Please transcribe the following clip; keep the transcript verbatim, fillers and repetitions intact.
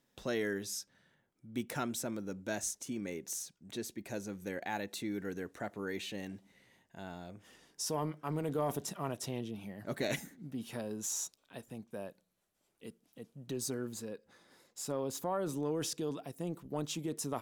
players become some of the best teammates just because of their attitude or their preparation. Um, so I'm I'm going to go off a t- on a tangent here. Okay. Because I think that it it deserves it. So as far as lower skilled, I think once you get to the